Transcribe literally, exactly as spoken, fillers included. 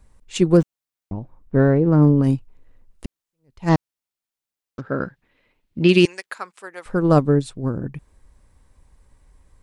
She was very lonely, feeling attached to her, needing the comfort of her lover's word.